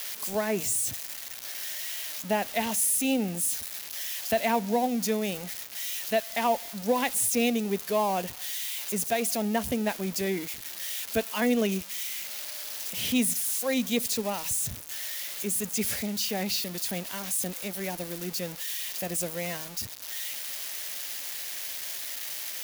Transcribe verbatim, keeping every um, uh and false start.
grace, that our sins, that our wrongdoing, that our right standing with God is based on nothing that we do, but only his free gift to us is the differentiation between us and every other religion that is around.